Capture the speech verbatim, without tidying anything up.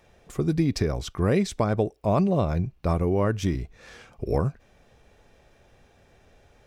For the details, grace bible online dot org or